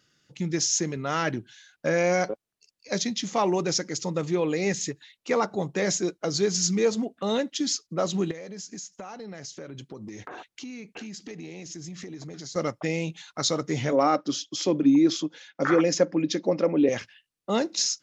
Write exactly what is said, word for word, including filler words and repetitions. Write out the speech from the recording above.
um pouquinho desse seminário. É, a gente falou dessa questão da violência, que ela acontece, às vezes, mesmo antes das mulheres estarem na esfera de poder. Que, que experiências, infelizmente, a senhora tem? A senhora tem relatos sobre isso? A violência política contra a mulher, antes